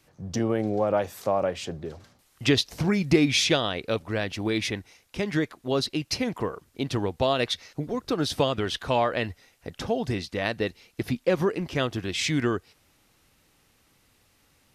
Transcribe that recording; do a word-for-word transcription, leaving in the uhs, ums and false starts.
doing what I thought I should do. Just three days shy of graduation, Kendrick was a tinkerer into robotics who worked on his father's car and had told his dad that if he ever encountered a shooter,